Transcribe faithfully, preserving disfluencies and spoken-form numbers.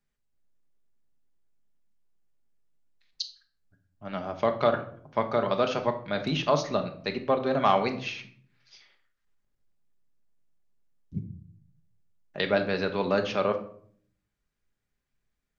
انا هفكر هفكر ما اقدرش افكر، ما فيش اصلا، انت جيت برضو هنا مع ونش. هيبقى قلبي يا زياد، والله اتشرفت.